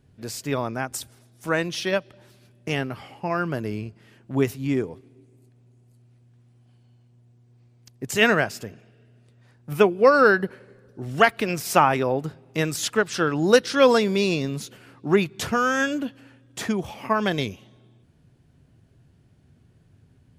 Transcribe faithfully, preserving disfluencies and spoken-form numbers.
to steal, and that's friendship and harmony with you. It's interesting. The word reconciled in Scripture literally means returned to harmony.